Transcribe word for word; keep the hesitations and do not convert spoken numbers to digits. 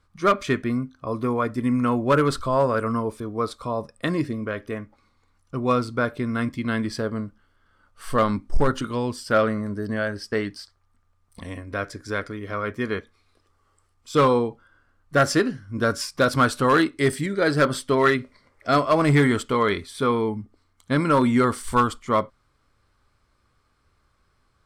Dropshipping, although I didn't know what it was called, I don't know if it was called anything back then. It was back in nineteen ninety-seven from Portugal, selling in the United States. And that's exactly how I did it. So that's it. That's that's my story. If you guys have a story, I, I want to hear your story. So let me know your first drop.